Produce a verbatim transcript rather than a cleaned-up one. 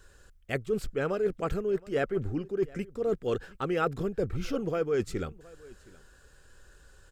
একজন স্প্যামারের পাঠানো একটি অ্যাপে ভুল করে ক্লিক করার পর আমি আধ ঘন্টা ভীষণ ভয়ে ভয়ে ছিলাম।